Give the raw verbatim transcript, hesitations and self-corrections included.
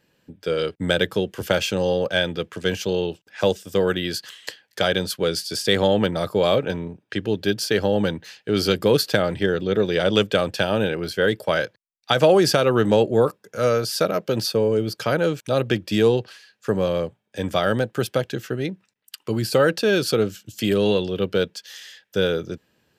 The medical professional and the provincial health authorities' guidance was to stay home and not go out. And people did stay home. And it was a ghost town here, literally. I lived downtown and it was very quiet. I've always had a remote work uh, setup. And so it was kind of not a big deal from a environment perspective for me. But we started to sort of feel a little bit the the